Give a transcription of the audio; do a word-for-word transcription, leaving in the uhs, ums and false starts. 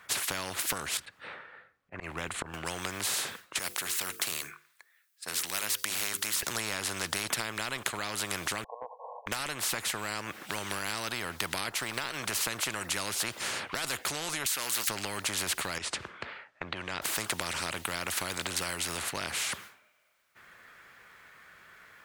fell first. And he read from Romans chapter thirteen. It says, let us behave decently as in the daytime, not in carousing and drunkenness, not in sexual morality or debauchery, not in dissension or jealousy. Rather, clothe yourselves with the Lord Jesus Christ, and do not think about how to gratify the desires of the flesh.